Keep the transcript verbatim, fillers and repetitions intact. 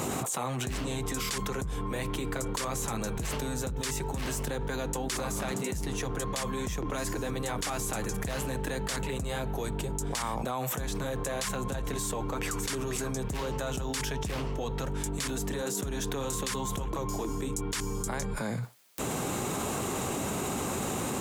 Пацан, в жизни эти шутеры мягкие, как круассаны. Достаю за две секунды стрэпера готов к засаде. Если чё, прибавлю еще прайс, когда меня посадят. Грязный трек, как линия койки. Даун фреш, но это я создатель сока. Слежу за метлой даже лучше, чем Поттер. Индустрия, сори, что я создал столько копий. Ай-ай.